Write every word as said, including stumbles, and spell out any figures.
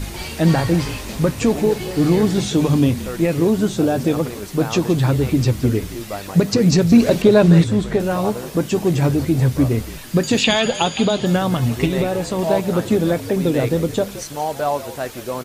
And that is बच्चों को रोज सुबह में या रोज सुलाते वक्त बच्चों को जादू की झप्पी दे। बच्चा जब भी अकेला महसूस कर रहा हो बच्चों को जादू की झप्पी दे। बच्चे शायद आपकी बात ना माने, कई बार ऐसा होता है कि बच्चे रिलैक्टेंट हो जाते हैं। बच्चा